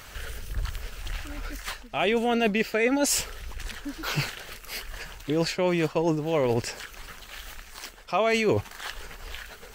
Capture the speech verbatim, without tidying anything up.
Are you wanna be famous? We'll show you whole world. How are you?